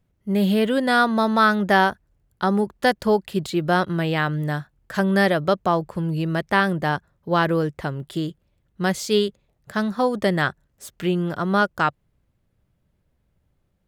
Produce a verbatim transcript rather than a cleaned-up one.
ꯅꯦꯍꯔꯨꯅ ꯃꯃꯥꯡꯗ ꯑꯃꯨꯛꯇ ꯊꯣꯛꯈꯤꯗ꯭ꯔꯤꯕ ꯃꯌꯥꯝꯅ ꯈꯪꯅꯔꯕ ꯄꯥꯎꯈꯨꯝꯒꯤ ꯃꯇꯥꯡꯗ ꯋꯥꯔꯣꯜ ꯊꯝꯈꯤ, ꯃꯁꯤ ꯈꯪꯍꯧꯗꯅ ꯁꯄ꯭ꯔꯤꯡ ꯑꯃ ꯀꯥꯞ